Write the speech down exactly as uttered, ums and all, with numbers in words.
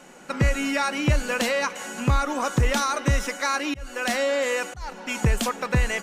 मेरी यारी अल्लड़े मारू हथियार दे शिकारी अल्लड़े धरती ते सुटदे ने